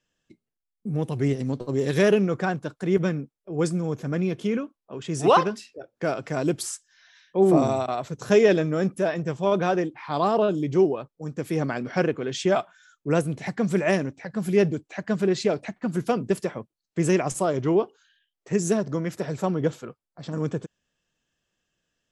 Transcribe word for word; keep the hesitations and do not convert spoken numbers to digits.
مو طبيعي مو طبيعي، غير انه كان تقريبا وزنه ثمانية كيلو او شيء زي كذا كلبس. ف... فتخيل انه انت انت فوق هذه الحراره اللي جوا وانت فيها مع المحرك والاشياء، ولازم تتحكم في العين وتتحكم في اليد وتتحكم في الاشياء وتتحكم في الفم، تفتحه في زي العصايه جوا تهزها تقوم يفتح الفم ويقفله عشان وانت